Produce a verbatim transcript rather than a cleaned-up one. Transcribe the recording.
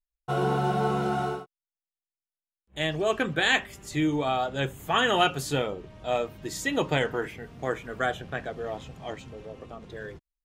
And welcome back to uh, the final episode of the single-player portion, portion of Ratchet and Clank Arsenal Developer Commentary.